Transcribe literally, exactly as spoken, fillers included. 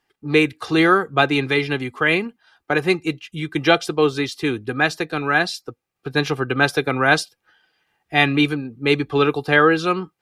made clear by the invasion of Ukraine. But I think it, you can juxtapose these two: domestic unrest, the potential for domestic unrest, and even maybe political terrorism,